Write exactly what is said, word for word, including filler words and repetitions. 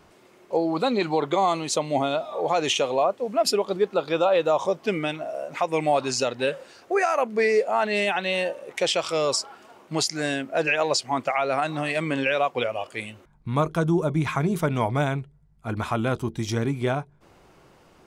وذني البرقان ويسموها وهذه الشغلات، وبنفس الوقت قلت لك غذائي داخل تما نحضر المواد الزردة. ويا ربي أنا يعني كشخص مسلم أدعي الله سبحانه وتعالى أنه يأمن العراق والعراقيين. مرقد أبي حنيفة النعمان، المحلات التجارية